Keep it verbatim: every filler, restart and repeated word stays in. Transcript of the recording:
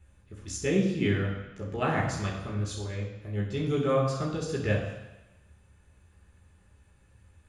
If we stay here, the blacks might come this way, and your dingo dogs hunt us to death."